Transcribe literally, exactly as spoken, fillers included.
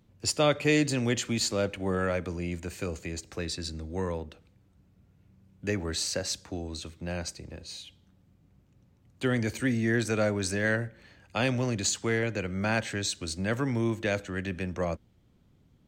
The stockades in which we slept were, I believe, the filthiest places in the world. They were cesspools of nastiness. During the three years that I was there, I am willing to swear that a mattress was never moved after it had been brought.